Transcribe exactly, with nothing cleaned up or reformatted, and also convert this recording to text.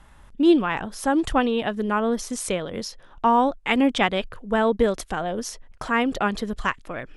Meanwhile, some twenty of the Nautilus's sailors, all energetic, well-built fellows, climbed onto the platform.